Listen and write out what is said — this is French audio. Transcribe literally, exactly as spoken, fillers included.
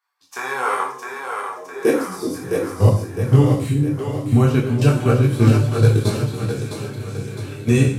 Donc, moi je vais te dire que la mais